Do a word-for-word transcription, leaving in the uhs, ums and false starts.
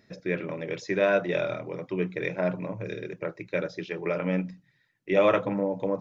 estudiar en la universidad, ya, bueno, tuve que dejar, ¿no? Eh, de practicar así regularmente. Y ahora, como, como